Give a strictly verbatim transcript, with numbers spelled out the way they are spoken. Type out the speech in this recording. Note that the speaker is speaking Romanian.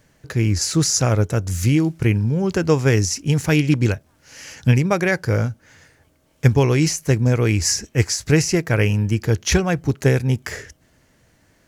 că Iisus s-a arătat viu prin multe dovezi infailibile. În limba greacă, empolois tegmerois, expresie care indică cel mai puternic